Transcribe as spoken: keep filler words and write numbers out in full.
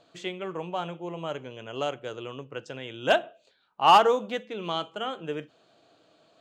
விஷயங்கள் ரொம்ப அனுகூலமா இருக்குங்க, நல்லா இருக்கு, அதுல ஒன்றும் பிரச்சனை இல்லை. ஆரோக்கியத்தில் மாத்திரம் இந்த